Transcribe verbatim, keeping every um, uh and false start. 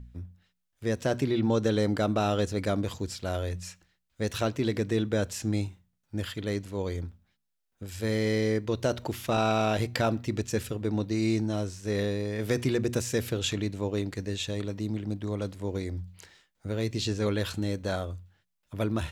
ויצאתי ללמוד עליהם גם בארץ וגם בחוץ לארץ, והתחלתי לגדל בעצמי נחילי דבורים. ובאותה תקופה הקמתי בית ספר במודיעין, אז uh, הבאתי לבית הספר שלי דבורים, כדי שהילדים ילמדו על הדבורים. וראיתי שזה הולך נהדר. אבל